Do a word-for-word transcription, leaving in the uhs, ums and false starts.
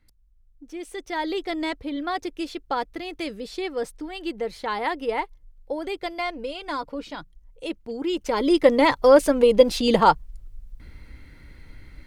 जिस चाल्ली कन्नै फिल्मा च किश पात्रें ते विशे वस्तुएं गी दर्शाया गेआ ऐ, ओह्दे कन्नै में नाखुश आं। एह् पूरी चाल्ली कन्नै असंवेदनशील हा।